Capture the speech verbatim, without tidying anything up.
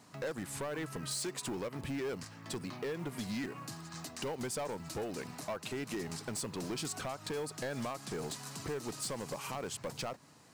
every Friday from six to eleven p.m. till the end of the year. Don't miss out on bowling, arcade games, and some delicious cocktails and mocktails paired with some of the hottest bachata